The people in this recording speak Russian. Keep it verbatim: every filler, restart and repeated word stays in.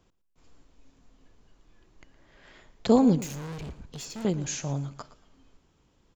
том и джорри и серый мышонок